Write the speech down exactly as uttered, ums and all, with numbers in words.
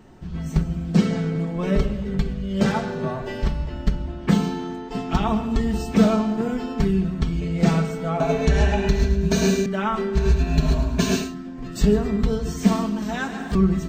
Till the sun had fully